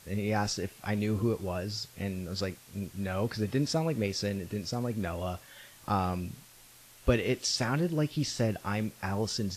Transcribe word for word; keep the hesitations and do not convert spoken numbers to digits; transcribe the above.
And he asked if I knew who it was, and I was like, no, because it didn't sound like Mason. It didn't sound like Noah. Um, but it sounded like he said, I'm Allison's